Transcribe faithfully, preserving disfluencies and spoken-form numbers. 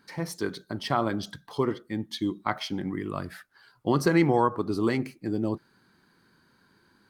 tested and challenged to put it into action in real life. I won't say any more, but there's a link in the notes.